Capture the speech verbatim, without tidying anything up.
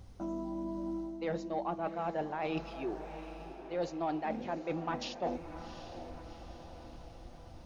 There is no other God like you. There is none that can be matched up.